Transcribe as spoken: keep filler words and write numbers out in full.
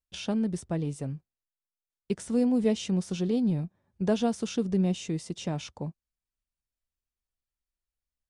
совершенно бесполезен. И, к своему вящему сожалению, даже осушив дымящуюся чашку,